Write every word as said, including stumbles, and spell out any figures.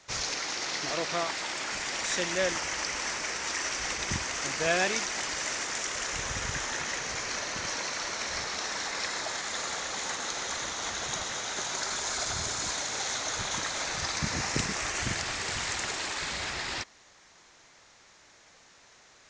معروفة الشلال البارد.